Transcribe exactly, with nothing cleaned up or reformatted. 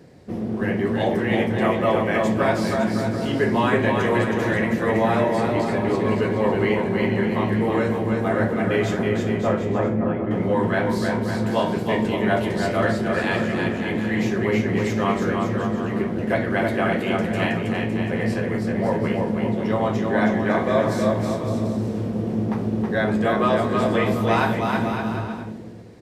We're going to do alternating dumbbell bench press. Keep in mind that Joey's been training for a while, so he's going to do a little bit more weight than maybe you're comfortable with. My recommendation is to start doing more reps, twelve to fifteen reps to start, and as you increase your weight and get stronger, you can you got your reps down to eight to ten. Like I said, it's more weight. So Joe, wants you to grab your dumbbells, grab his dumbbells, and just lay flat.